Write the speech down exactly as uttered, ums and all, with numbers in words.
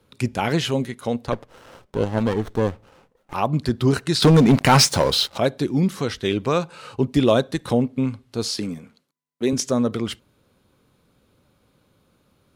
Gitarre schon gekonnt habe, da haben wir öfter Abende durchgesungen im Gasthaus. Heute unvorstellbar und die Leute konnten das singen. Wenn es dann ein bisschen